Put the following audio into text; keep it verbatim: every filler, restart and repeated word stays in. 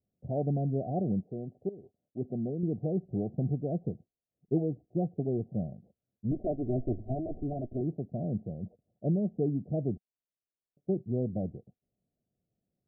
Call them on your auto insurance, too, with the Name Your Price tool from Progressive. It was just the way it sounds. You tell Progressive how much you want to pay for car insurance, and they'll say you covered fit your budget.